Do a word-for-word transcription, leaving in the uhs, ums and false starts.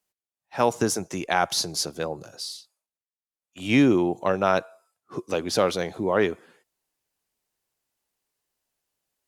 health isn't the absence of illness. You are not, like we started saying, who are you?